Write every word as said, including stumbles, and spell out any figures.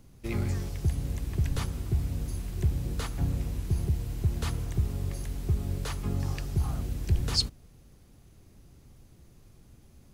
Anyway.